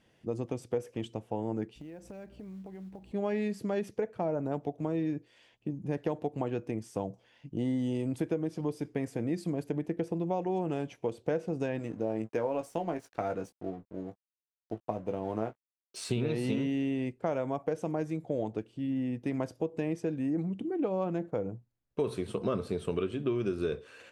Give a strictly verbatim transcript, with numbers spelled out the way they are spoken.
das outras peças que a gente tá falando aqui, essa é aqui um pouquinho, um pouquinho mais, mais precária, né? Um pouco mais, que requer um pouco mais de atenção. E não sei também se você pensa nisso, mas também tem a questão do valor, né? Tipo, as peças da, N- da Intel, elas são mais caras por, por, por padrão, né? E Sim, sim. aí, cara, é uma peça mais em conta, que tem mais potência ali, muito melhor, né, cara? Pô, sem, som- mano, sem sombra de dúvidas, é.